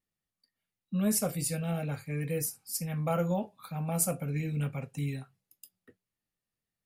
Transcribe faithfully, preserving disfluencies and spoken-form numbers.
No es aficionada al ajedrez, sin embargo, jamás ha perdido una partida.